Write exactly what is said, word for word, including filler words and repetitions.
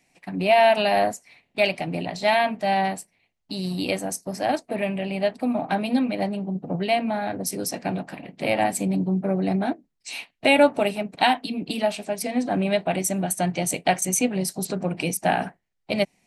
cambiarlas, ya le cambié las llantas y esas cosas, pero en realidad como a mí no me da ningún problema, lo sigo sacando a carretera sin ningún problema. Pero, por ejemplo, ah, y, y las refacciones a mí me parecen bastante ace- accesibles, justo porque está en el